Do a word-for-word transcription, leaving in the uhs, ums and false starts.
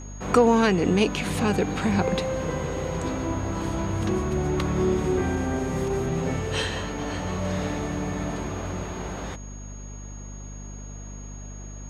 Go on and make your father proud.